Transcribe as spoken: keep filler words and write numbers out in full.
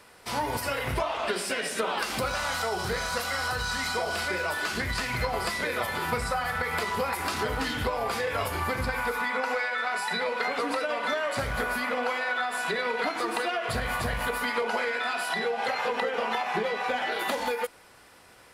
Rules say fuck the system, but I know victim energy gon' fit em, P G gon' spit em, Messiah make the play, and we gon' hit em. But take the beat away and I still got the rhythm. Take the beat away and I still got the rhythm. Take, take the beat away and I still got the rhythm. I built that from living.